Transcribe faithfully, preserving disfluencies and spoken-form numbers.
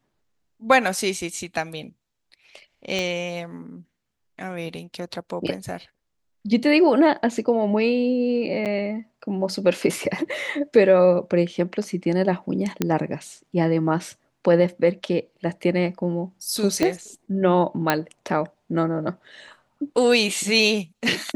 Bueno, sí, sí, sí, también. Em, a ver, ¿en qué otra puedo Mira, pensar? yo te digo una así como muy eh, como superficial, pero por ejemplo, si tiene las uñas largas y además puedes ver que las tiene como sucias, Sucias. no mal, chao, no, no, no. Uy, sí.